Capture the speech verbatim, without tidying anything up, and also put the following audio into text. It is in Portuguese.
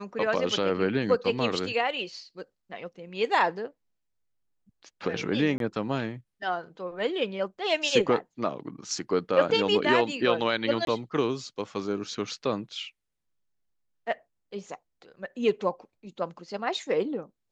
Estou curiosa, Opa, eu vou já ter é que, velhinho, vou ter que Tomardi. investigar isso. Vou- Não, ele tem a minha idade. Tu Não é és velhinho. velhinha também. Não, não estou velhinha, ele tem a minha Cinquenta, idade. não, de cinquenta Ele anos. tem a Ele, minha não- idade, ele, ele não Igor. é Ele nenhum nasceu. Tom Cruise para fazer os seus stunts. Exato. Mas- E o Tom e o Tom Cruise é mais velho.